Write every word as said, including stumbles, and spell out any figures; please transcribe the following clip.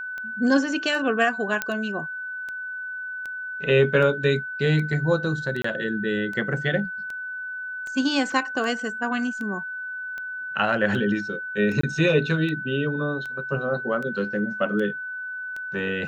No sé si quieres volver a jugar conmigo. Eh, pero ¿de qué, qué juego te gustaría? ¿El de qué prefieres? Sí, exacto, ese está buenísimo. Ah, dale, dale, listo. Eh, sí, de hecho vi, vi unos, unas personas jugando, entonces tengo un par de, de,